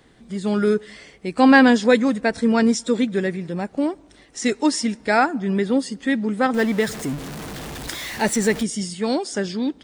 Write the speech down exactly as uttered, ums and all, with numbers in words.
disons-le, est quand même un joyau du patrimoine historique de la ville de Mâcon. C'est aussi le cas d'une maison située boulevard de la Liberté. À ces acquisitions s'ajoutent